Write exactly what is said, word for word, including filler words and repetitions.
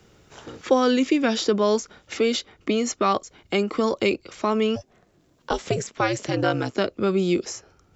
For leafy vegetables, fish, bean sprouts and quail egg farming, a fixed price tender method will be used.